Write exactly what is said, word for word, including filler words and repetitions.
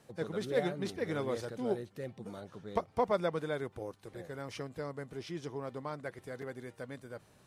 Ecco, mi spieghi, mi spieghi una cosa, tu il tempo manco per... po- poi parliamo dell'aeroporto, perché eh. c'è un tema ben preciso con una domanda che ti arriva direttamente da